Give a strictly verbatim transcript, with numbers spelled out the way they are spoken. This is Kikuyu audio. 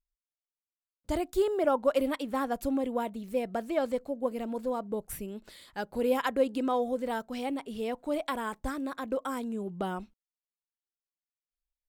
Tariki mirongo ĩrĩ na ithathatũ mweri wa Dithemba thĩ yothe kũngũagĩra mũthĩ wa Boxing, kũrĩa andũ aingĩ maũhũthĩraga kũheana iheo kũrĩ arata na andũ a nyũmba.